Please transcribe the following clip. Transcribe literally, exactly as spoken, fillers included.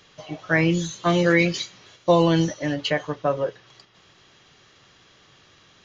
Ukraine, Hungary, Poland and the Czech Republic.